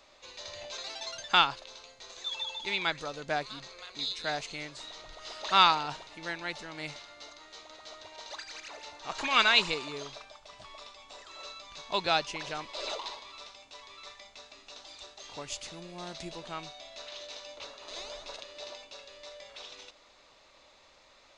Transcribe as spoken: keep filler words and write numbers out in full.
Ha! Give me my brother back, you, you trash cans. Ah, he ran right through me. Oh, come on, I hit you. Oh god, chain jump. Of course, two more people come.